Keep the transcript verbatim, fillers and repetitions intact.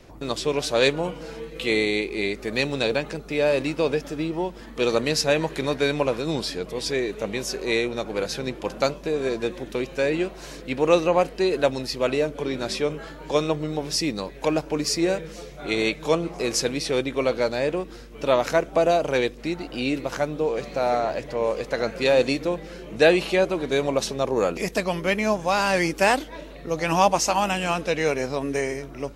Nosotros sabemos que eh, tenemos una gran cantidad de delitos de este tipo, pero también sabemos que no tenemos las denuncias, entonces también es eh, una cooperación importante desde el punto de vista de ellos. Y por otra parte, la municipalidad en coordinación con los mismos vecinos, con las policías, eh, con el servicio agrícola ganadero, trabajar para revertir y ir bajando esta, esto, esta cantidad de delitos de abigeato que tenemos en la zona rural. Este convenio va a evitar lo que nos ha pasado en años anteriores, donde los